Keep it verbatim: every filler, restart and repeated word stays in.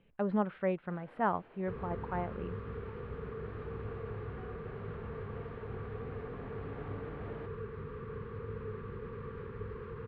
I was not afraid for myself, he replied quietly.